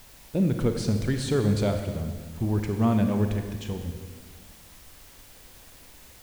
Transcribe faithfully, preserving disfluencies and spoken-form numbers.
Then the cook sent three servants after them, who were to run and overtake the children.